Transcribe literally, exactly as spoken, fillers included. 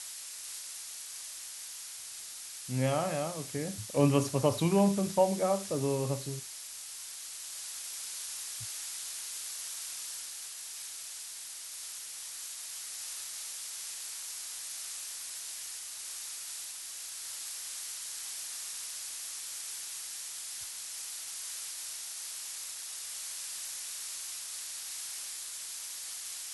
Ja, ja, okay. Und was, was hast du noch für einen Traum gehabt? Also hast du.